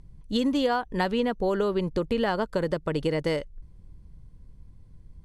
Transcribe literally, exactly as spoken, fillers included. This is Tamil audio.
இந்தியா நவீன போலோவின் தொட்டிலாகக் கருதப்படுகிறது.